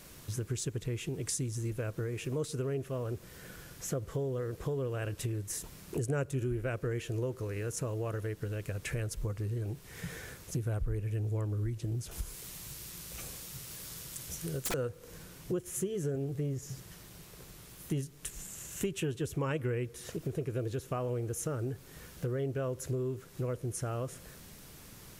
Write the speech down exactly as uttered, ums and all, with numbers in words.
The precipitation exceeds the evaporation. Most of the rainfall in subpolar and polar latitudes is not due to evaporation locally. That's all water vapor that got transported in. It's evaporated in warmer regions. So that's a, with season, these, these features just migrate. You can think of them as just following the sun. The rain belts move north and south.